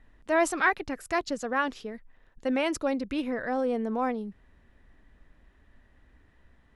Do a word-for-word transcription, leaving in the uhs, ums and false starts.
There are some architect sketches around here. The man's going to be here early in the morning.